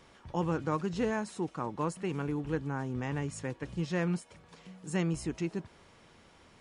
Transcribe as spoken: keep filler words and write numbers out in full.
Oba događaja su kao goste imali ugledna imena iz sveta književnosti. Za emisiju Čitati